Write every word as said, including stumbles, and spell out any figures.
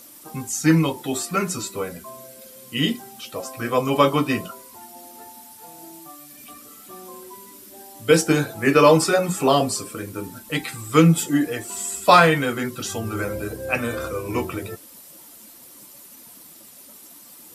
Зимно слънцестоене и щастлива нова година. Beste Nederlandse en Vlaamse vrienden, ik wens u een fijne winterzonnewende en een gelukkige